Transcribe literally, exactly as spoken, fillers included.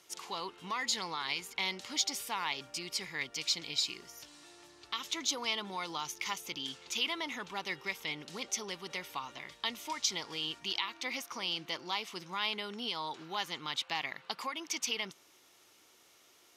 quote, marginalized and pushed aside due to her addiction issues. After Joanna Moore lost custody, Tatum and her brother Griffin went to live with their father. Unfortunately, the actor has claimed that life with Ryan O'Neal wasn't much better. According to Tatum,